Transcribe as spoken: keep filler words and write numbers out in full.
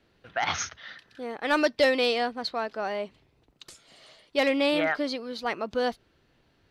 the best. Yeah, and I'm a donator. That's why I got a yellow name because yeah. it was like my birth.